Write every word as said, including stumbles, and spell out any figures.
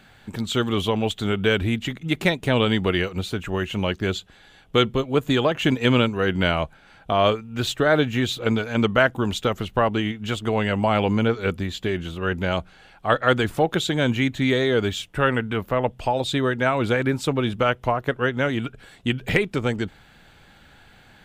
Conservatives almost in a dead heat. You, you can't count anybody out in a situation like this. But but with the election imminent right now, uh, the strategies and the, and the backroom stuff is probably just going a mile a minute at these stages right now. Are are they focusing on G T A? Are they trying to develop policy right now? Is that in somebody's back pocket right now? You'd, you'd hate to think that